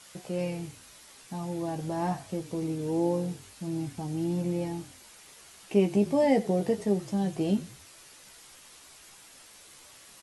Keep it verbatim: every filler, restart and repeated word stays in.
que a jugar básquet, voleibol, con mi familia. ¿Qué tipo de deportes te gustan a ti?